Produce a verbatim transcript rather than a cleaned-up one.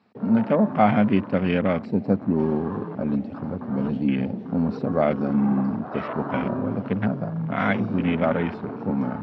نتوقع هذه التغييرات ستتلو الانتخابات البلدية ومستبعد أن تسبقها، ولكن هذا ما عائد إلى رئيس الحكومة.